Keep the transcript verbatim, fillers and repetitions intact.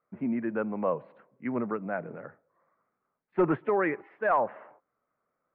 He needed them the most. You wouldn't have written that in there. So the story itself